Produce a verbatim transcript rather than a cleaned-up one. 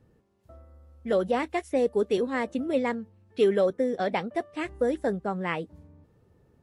Lộ giá các xe của Tiểu Hoa chín mươi lăm triệu lộ tư ở đẳng cấp khác với phần còn lại.